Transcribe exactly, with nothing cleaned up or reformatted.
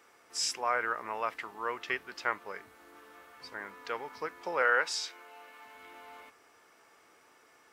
slider on the left to rotate the template. So I'm going to double click Polaris.